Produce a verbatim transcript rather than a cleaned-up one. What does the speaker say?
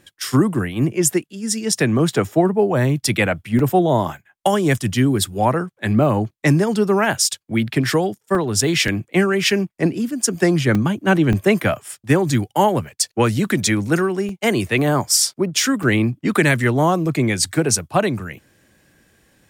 TruGreen is the easiest and most affordable way to get a beautiful lawn. All you have to do is water and mow, and they'll do the rest. Weed control, fertilization, aeration, and even some things you might not even think of. They'll do all of it, while you can do literally anything else. With TruGreen, you can have your lawn looking as good as a putting green.